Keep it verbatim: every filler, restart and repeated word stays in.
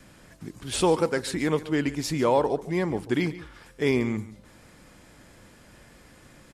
sorg dat ek so een of twee liedjies 'n jaar opneem of drie en